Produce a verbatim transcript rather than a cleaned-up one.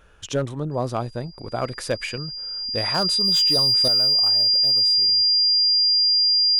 This gentleman was, I think, without exception, the handsomest young fellow I have ever seen.